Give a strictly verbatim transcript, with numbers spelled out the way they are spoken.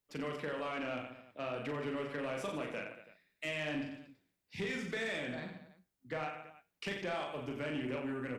to North Carolina, uh, Georgia, North Carolina, something like that. And his band okay. got kicked out of the venue that we were going to